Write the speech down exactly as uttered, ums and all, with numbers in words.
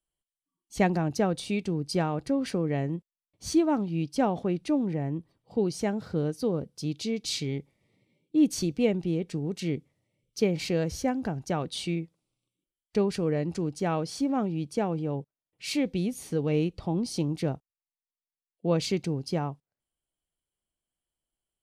香港教区主教周守仁希望与教会众人互相合作及支持，一起辨别主旨，建设香港教区。周守仁主教希望与教友视彼此为同行者。我是主教。